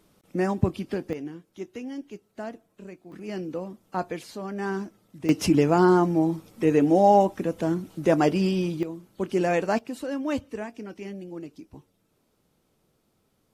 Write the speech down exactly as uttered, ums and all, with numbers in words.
me da un poquito de pena que tengan que estar recurriendo a personas de Chile Vamos, de Demócrata, de Amarillo, porque la verdad es que eso demuestra que no tienen ningún equipo.